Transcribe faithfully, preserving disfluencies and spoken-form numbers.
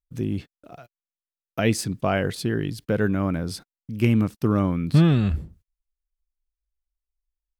the uh, Ice and Fire series, better known as Game of Thrones. Hmm.